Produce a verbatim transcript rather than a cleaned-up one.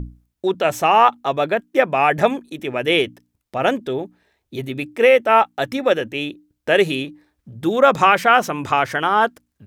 उत सा अवगत्य बाढम् इति वदेत्, परन्तु यदि विक्रेता अतिवदति तर्हि दूरभाषासम्भाषणात्